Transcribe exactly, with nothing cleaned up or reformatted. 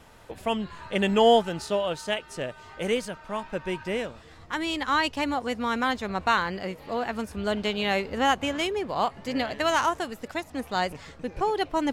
From in a northern sort of sector, it is a proper big deal. I mean, I came up with my manager and my band. Everyone's from London, you know. They're like, the Illumi what? Didn't know. They were like, oh, I thought it was the Christmas lights. We pulled up on the